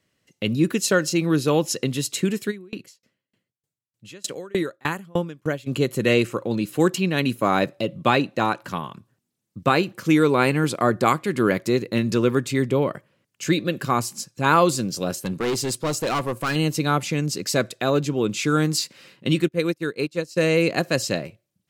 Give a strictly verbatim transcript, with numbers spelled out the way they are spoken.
and you could start seeing results in just two to three weeks. Just order your at-home impression kit today for only fourteen ninety-five dollars at Byte dot com. Byte clear liners are doctor-directed and delivered to your door. Treatment costs thousands less than braces, plus they offer financing options, accept eligible insurance, and you could pay with your H S A, F S A.